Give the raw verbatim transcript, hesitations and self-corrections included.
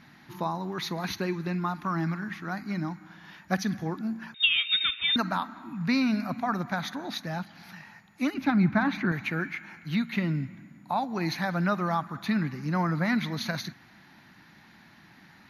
follower, so I stay within my parameters, right? You know, that's important. About being a part of the pastoral staff, anytime you pastor a church, you can always have another opportunity. You know, an evangelist has to